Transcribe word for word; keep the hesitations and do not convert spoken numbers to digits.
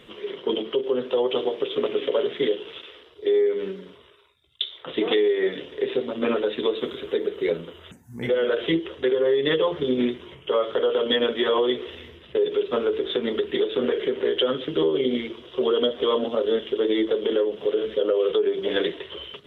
el conductor con estas otras dos personas desaparecidas. Eh, así que esa es más o menos la situación que se está investigando. Mira la C I P de Carabineros y trabajará también el día de hoy eh, personal de sección de investigación de accidentes de tránsito y seguramente vamos a tener que requerir también la concurrencia al laboratorio criminalístico.